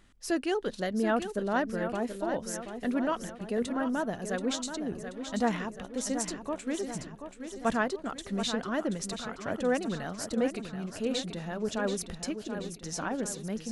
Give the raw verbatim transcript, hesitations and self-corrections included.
Sir Gilbert led me out of the library by force, and would not let me go to my mother as I wished to do, and I have but this instant got rid of him. But I did not commission either Mister Cartwright or anyone else to make a communication to her which I was particularly desirous of making